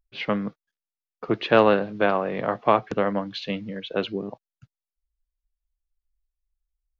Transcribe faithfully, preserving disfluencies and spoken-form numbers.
from Coachella Valley are popular among seniors as well.